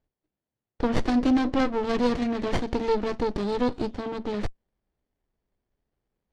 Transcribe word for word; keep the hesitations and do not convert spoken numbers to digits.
Konstantinopla Bulgariaren erasotik libratu eta gero ikonoklastia